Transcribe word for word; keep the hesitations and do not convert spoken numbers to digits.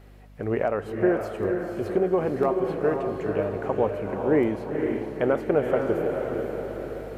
and we add our spirits to it, it's going to go ahead and drop the spirit temperature down a couple extra degrees, and that's going to affect the